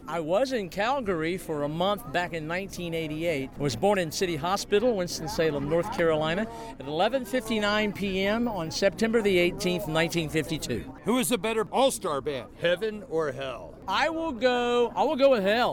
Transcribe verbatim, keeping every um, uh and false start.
I was in Calgary for a month back in nineteen eighty-eight. I was born in City Hospital, Winston-Salem, North Carolina, at eleven fifty-nine p.m. on September the eighteenth, nineteen fifty-two. Who is a better all-star band, Heaven or Hell? I will go, I will go with Hell.